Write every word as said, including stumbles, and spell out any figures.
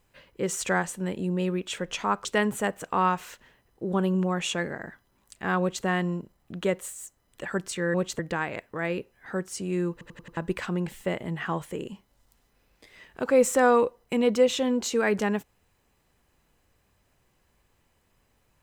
is stress, and that you may reach for chocolate, then sets off wanting more sugar, uh, which then gets hurts your which their diet, right? Hurts you uh, becoming fit and healthy. Okay, so in addition to identifying